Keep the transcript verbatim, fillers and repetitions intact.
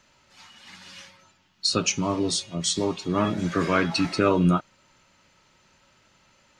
Such models are slow to run and provide detail not